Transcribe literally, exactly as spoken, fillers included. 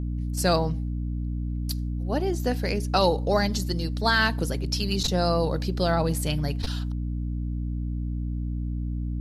So what is the phrase? Oh, Orange is the New Black was like a T V show, or people are always saying like,